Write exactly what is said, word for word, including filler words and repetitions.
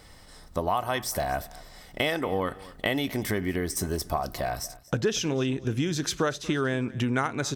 the Lot Hype staff, and or any contributors to this podcast. Additionally, the views expressed herein do not necessarily